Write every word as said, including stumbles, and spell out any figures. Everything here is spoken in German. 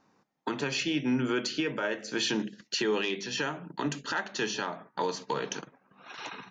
Unterschieden wird hierbei zwischen theoretischer und praktischer Ausbeute.